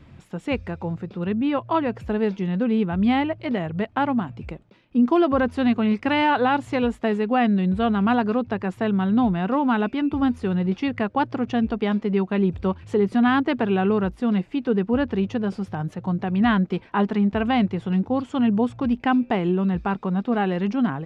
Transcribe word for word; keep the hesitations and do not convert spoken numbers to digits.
Pasta secca, confetture bio, olio extravergine d'oliva, miele ed erbe aromatiche. In collaborazione con il CREA, l'Arsiel sta eseguendo in zona Malagrotta Castel Malnome a Roma la piantumazione di circa quattrocento piante di eucalipto, selezionate per la loro azione fitodepuratrice da sostanze contaminanti. Altri interventi sono in corso nel bosco di Campello, nel Parco Naturale Regionale